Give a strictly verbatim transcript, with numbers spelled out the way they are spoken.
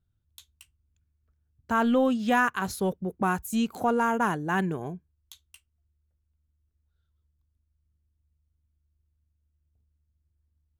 Ta ló yá aṣọ pupa tí Kọ́lá rà lánàá?